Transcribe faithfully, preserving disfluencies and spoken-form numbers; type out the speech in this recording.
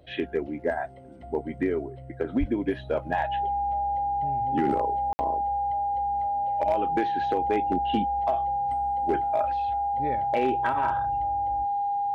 shit that we got, what we deal with, because we do this stuff naturally. Mm-hmm. You know, um, all of this is so they can keep up with us. Yeah. A I